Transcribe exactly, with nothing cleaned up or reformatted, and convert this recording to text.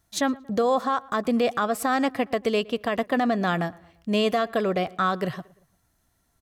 ഷം ദോഹ അതിന്റെ അവസാന ഘട്ടത്തിലേക്ക് കടക്കണമെന്നാണ് നേതാക്കളുടെ ആഗ്രഹം.